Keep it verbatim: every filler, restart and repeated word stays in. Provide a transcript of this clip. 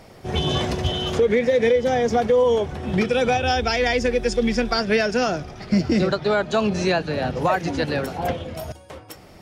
सो भिड चाहिँ धेरै छ यसमा जो भित्र गएर बाहिर आइसके त्यसको मिसन पास भइहाल्छ एउटा त्यो एउटा जङ जितिहाल्छ यार वार जित्छ एउटा